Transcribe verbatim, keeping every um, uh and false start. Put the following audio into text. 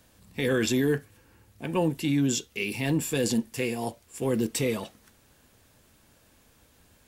hairs here. I'm going to use a hen pheasant tail for the tail.